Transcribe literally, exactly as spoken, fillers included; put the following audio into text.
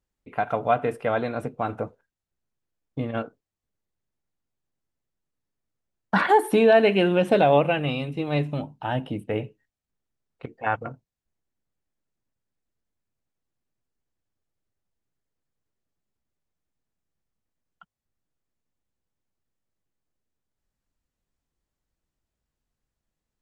de cacahuates que vale no sé cuánto. Y no. Ah, sí, dale, que después se la borran y encima es como, ah, equis de, qué carro.